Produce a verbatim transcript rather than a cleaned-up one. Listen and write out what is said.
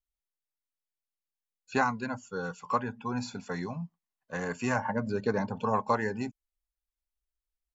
في عندنا في في قرية تونس في الفيوم، آآ فيها حاجات زي كده، يعني أنت بتروح القرية دي